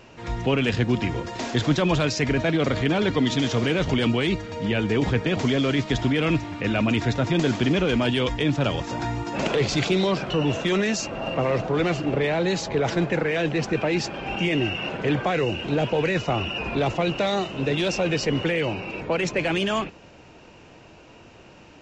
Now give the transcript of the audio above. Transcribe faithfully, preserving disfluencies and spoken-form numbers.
por el Ejecutivo. Escuchamos al secretario regional de Comisiones Obreras, Julián Buey, y al de U G T, Julián Loriz, que estuvieron en la manifestación del primero de mayo en Zaragoza. Exigimos soluciones para los problemas reales que la gente real de este país tiene. El paro, la pobreza, la falta de ayudas al desempleo. Por este camino